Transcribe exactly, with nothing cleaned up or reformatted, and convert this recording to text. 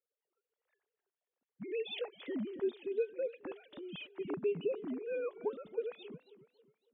Mais chaque année de ces attaques d'artistes et des gamers aux oppositions.